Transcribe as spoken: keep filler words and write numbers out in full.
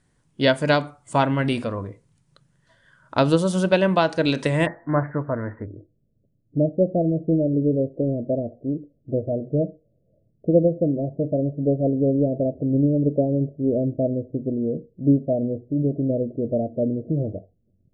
या फिर आप फार्मा डी करोगे। अब दोस्तों सबसे पहले हम बात कर लेते हैं मास्टर फार्मेसी की। मास्टर फार्मेसी मान लीजिए दोस्तों यहाँ पर आपकी दो साल की है, ठीक है दोस्तों। मास्टर फार्मेसी दो साल की होगी। यहाँ पर आपको मिनिमम रिक्वायरमेंट की एम फार्मेसी के लिए बी फार्मेसी जो कि मेरिट के ऊपर आपका एडमिशन होगा।